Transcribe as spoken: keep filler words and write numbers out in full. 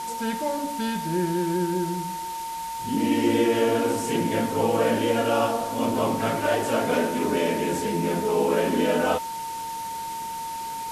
Sie confident. Wir singen frohe Lieder und um kein Kreuz ergönnt, wir singen frohe Lieder.